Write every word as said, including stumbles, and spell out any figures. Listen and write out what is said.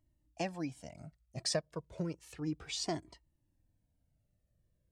everything except for zero point three percent.